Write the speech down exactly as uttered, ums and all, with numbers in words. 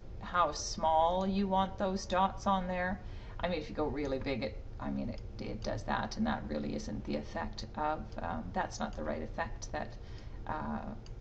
how small you want those dots on there. I mean, if you go really big, it, I mean, it, it does that, and that really isn't the effect of, um, that's not the right effect that uh,